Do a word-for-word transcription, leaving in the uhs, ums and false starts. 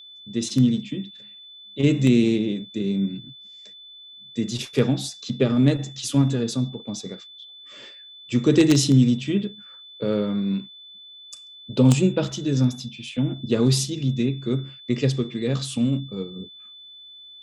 des similitudes et des, des, des différences qui permettent, qui sont intéressantes pour penser la France. Du côté des similitudes, euh, dans une partie des institutions, il y a aussi l'idée que les classes populaires sont, euh,